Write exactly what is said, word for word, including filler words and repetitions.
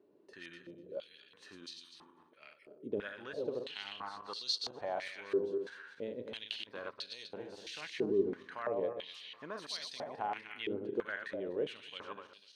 to uh, to uh, you know, that list of accounts, the list of passwords, and, and kind of keep that up to date. But it's such a moving target, and that's why I think, you know, to go back to the original question,